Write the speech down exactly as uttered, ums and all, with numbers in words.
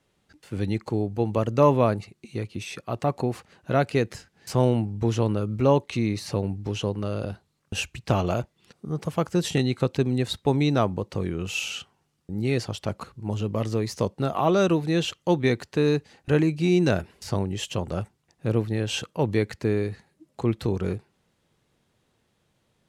W wyniku bombardowań i jakichś ataków rakiet są burzone bloki, są burzone szpitale. No to faktycznie nikt o tym nie wspomina, bo to już nie jest aż tak może bardzo istotne, ale również obiekty religijne są niszczone, również obiekty kultury.